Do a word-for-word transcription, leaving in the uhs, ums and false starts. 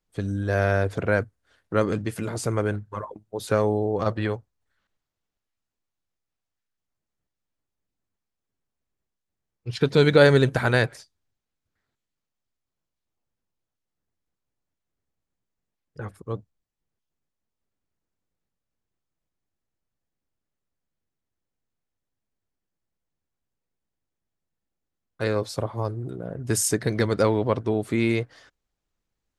في ال- في الراب. الراب البيف اللي حصل ما بين مروان موسى وابيو. مشكلته انه بيجي ايام الامتحانات. المفروض. ايوه بصراحه الدس كان جامد قوي برضه. في